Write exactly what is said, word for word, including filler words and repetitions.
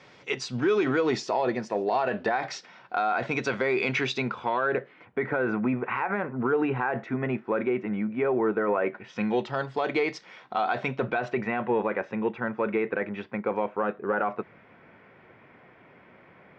It's really, really solid against a lot of decks. Uh, I think it's a very interesting card because we haven't really had too many floodgates in Yu-Gi-Oh! Where they're like single turn floodgates. Uh, I think the best example of like a single turn floodgate that I can just think of off right, right off the